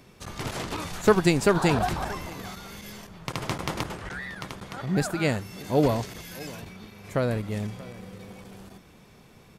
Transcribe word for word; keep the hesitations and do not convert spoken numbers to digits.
Serpentine, serpentine. I missed again. Oh well. Try that again.